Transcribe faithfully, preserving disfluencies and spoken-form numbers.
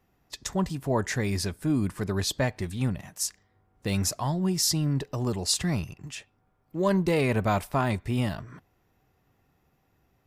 twenty-four trays of food for the respective units. Things always seemed a little strange. One day at about five p m,